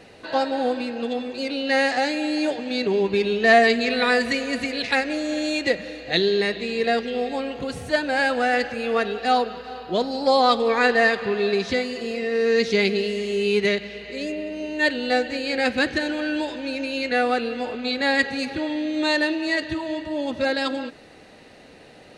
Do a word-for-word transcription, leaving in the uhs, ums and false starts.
نقموا منهم إلا أن يؤمنوا بالله العزيز الحميد الذي له ملك السماوات والأرض والله على كل شيء شهيد. إن الذين فتنوا المؤمنين والمؤمنات ثم لم يتوبوا فلهم